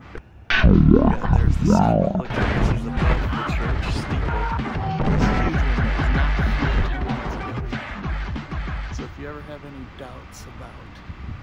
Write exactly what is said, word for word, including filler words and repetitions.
Yeah, there's the sun. Look, this is above the church steeple. So if you ever have any doubts about